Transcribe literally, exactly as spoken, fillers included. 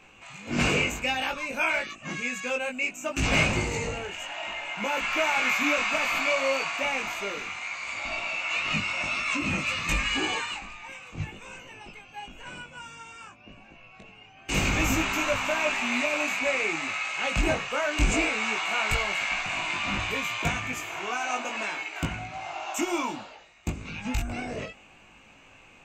He's gotta be hurt. He's gonna need some painkillers. My God, is he a wrestler or a dancer? Listen to the fans yell his name. I can barely hear you, Carlos. His back is flat on the mat. Two.